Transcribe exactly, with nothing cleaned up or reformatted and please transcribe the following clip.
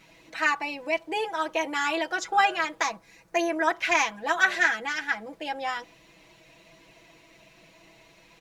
พาไปเวดดิ้งออร์แกไนซ์แล้วก็ช่วยงานแต่งธีมรถแข่งแล้วอาหารนะอาหารมึงเตรียมยัง